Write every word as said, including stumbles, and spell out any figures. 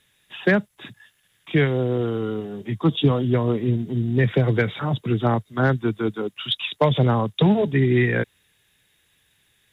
fait que, écoute, il y a, il y a une, une effervescence présentement de, de, de tout ce qui se passe alentour des...